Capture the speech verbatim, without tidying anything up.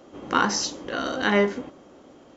past uh, I have